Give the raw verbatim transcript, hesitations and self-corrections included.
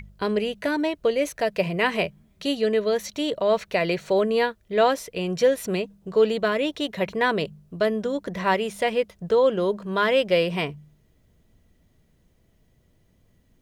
अमरीका में पुलिस का कहना है कि university of California, Los Angeles में गोलीबारी की घटना में बंदूकधारी सहित दो लोग मारे गए हैं।